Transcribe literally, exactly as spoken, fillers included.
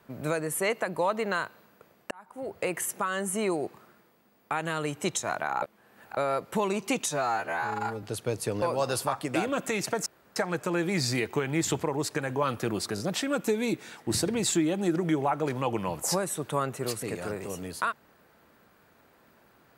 dvadesetak godina takvu ekspanziju analitičara, političara. Imate specijalne vode svaki dan. Imate i specijalne televizije koje nisu proruske nego antiruske. Znači imate vi, u Srbiji su jedni i drugi ulagali mnogo novca. Koje su to antiruske televizije?